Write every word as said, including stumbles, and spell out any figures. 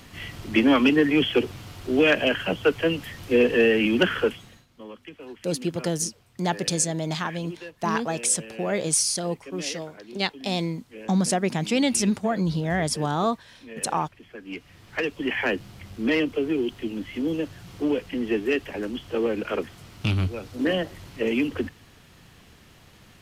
بنوع من اليسر وخاصة يلخص مواقفه. Those people, because nepotism and having that like support is so crucial yeah. in almost every country, and it's important here as well. It's awesome. على كل حال ما ينتظره التونسيون هو إنجازات على مستوى الأرض. وهنا يمكن